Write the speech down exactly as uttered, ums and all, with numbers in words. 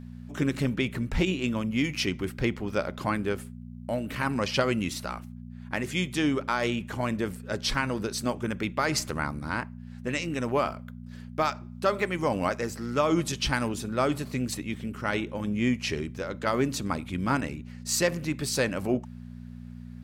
can, can be competing on YouTube with people that are kind of on camera showing you stuff. And if you do a kind of a channel that's not going to be based around that, then it ain't going to work. But don't get me wrong, right? There's loads of channels and loads of things that you can create on YouTube that are going to make you money. seventy percent of all